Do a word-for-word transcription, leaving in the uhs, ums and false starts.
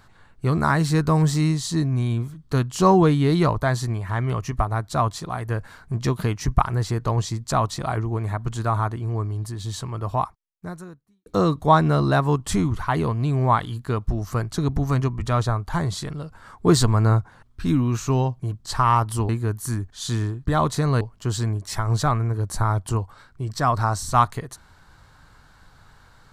有哪一些东西是你的周围也有，但是你还没有去把它罩起来的，你就可以去把那些东西罩起来，如果你还不知道它的英文名字是什么的话。那这个第二关呢 Level 二还有另外一个部分，这个部分就比较像探险了。为什么呢？譬如说你插座一个字是标签了，就是你墙上的那个插座，你叫它 socket。